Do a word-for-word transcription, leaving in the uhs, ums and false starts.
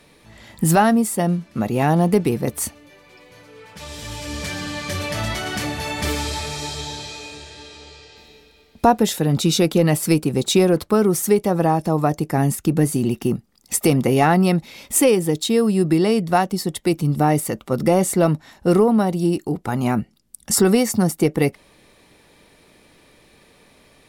Z vami sem Marjana Debevec. Papež Frančišek je na sveti večer odprl sveta vrata v Vatikanski baziliki. S tem dejanjem se je začel jubilej dva tisoč petindvajset pod geslom Romarji upanja. Slovesnost je prek